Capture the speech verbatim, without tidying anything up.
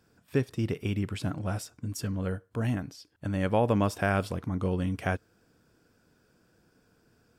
fifty to eighty percent less than similar brands. And they have all the must-haves like Mongolian cat.